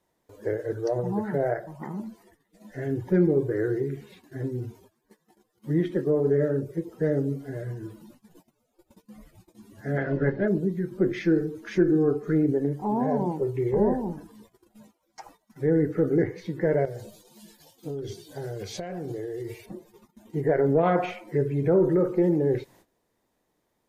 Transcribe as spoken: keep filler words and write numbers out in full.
uh, along oh, the track, uh-huh. and thimbleberries, and we used to go there and pick them, and and by then we just put sugar, sugar or cream in it oh, and have it for dinner. Oh. Very privileged. You got a those uh, saddleberries. You got to watch if you don't look in there.